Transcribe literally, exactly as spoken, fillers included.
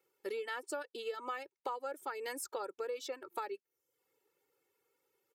रिणाचो EMI power finance corporation फारीक